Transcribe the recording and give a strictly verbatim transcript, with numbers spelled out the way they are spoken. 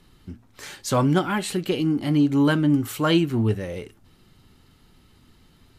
So I'm not actually getting any lemon flavour with it.